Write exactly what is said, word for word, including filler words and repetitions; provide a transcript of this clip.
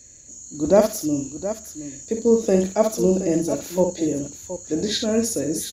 Good afternoon. Good afternoon. People think afternoon ends at four p m The dictionary says